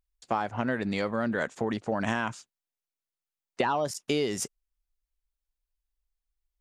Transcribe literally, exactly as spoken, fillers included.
five hundred and the over-under at forty-four and a half. Dallas is